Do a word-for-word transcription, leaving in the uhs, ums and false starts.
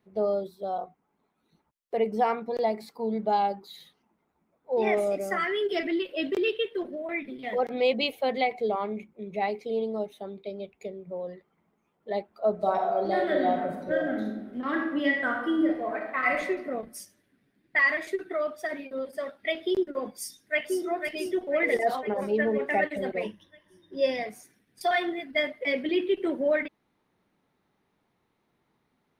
those, uh, for example, like school bags. Or, yes, it's having ability, ability to hold. Yes. Or maybe for like laundry, dry cleaning or something, it can hold like a bar. No, like no, a lot no, of no, no, no, not we are talking about parachute ropes. Parachute ropes are used, or trekking ropes. Trekking ropes need to hold it, or whatever is the weight. Yes. So in the, the ability to hold